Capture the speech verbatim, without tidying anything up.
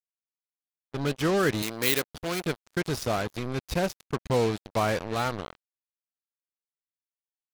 The majority made a point of criticizing the test proposed by Lammer.